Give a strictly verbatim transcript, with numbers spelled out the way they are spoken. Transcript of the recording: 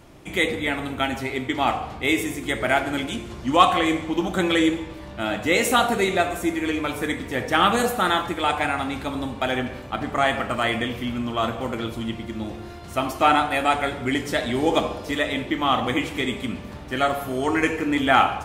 കയറ്റുകയാണെന്നും കാണിച്ച് എം പിമാർ A I C സിക്ക് പരാതി നൽകി. യുവാക്കളെയും പുതുമുഖങ്ങളെയും ജയസാധ്യതയില്ലാത്ത സീറ്റുകളിൽ മത്സരിപ്പിച്ച് ചാവേർ സ്ഥാനാർത്ഥികളാക്കാനാണ് നീക്കമെന്നും പലരും അഭിപ്രായപ്പെട്ടതായി ഡൽഹിയിൽ നിന്നുള്ള റിപ്പോർട്ടുകൾ സൂചിപ്പിക്കുന്നു. സംസ്ഥാന നേതാക്കൾ വിളിച്ച യോഗം ചില എം പിമാർ ബഹിഷ്കരിക്കും, ചിലർ ഫോണെടുക്കുന്നില്ല.